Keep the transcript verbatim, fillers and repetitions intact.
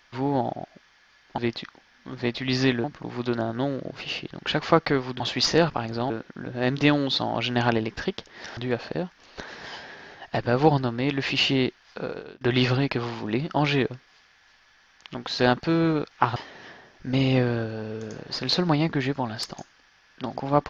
vous en, en on va utiliser le exemple où vous donnez un nom au fichier. Donc chaque fois que vous en Swissair par exemple, le M D onze en General Electric, dû à faire, eh ben vous renommez le fichier euh, de livret que vous voulez en G E. Donc c'est un peu hard, mais euh, c'est le seul moyen que j'ai pour l'instant. Donc on va